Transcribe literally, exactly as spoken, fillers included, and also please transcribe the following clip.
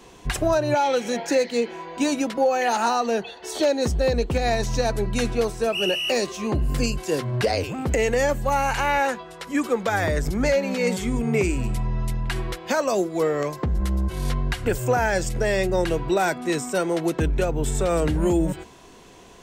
twenty dollars a ticket. Give your boy a holler. Send this thing to Cash App and get yourself in an S U V today. And F Y I, you can buy as many as you need. Hello world. The flyest thing on the block this summer with the double sunroof.